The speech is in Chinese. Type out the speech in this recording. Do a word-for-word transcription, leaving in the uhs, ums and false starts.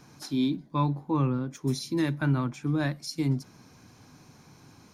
即包括了除西奈半岛之外现今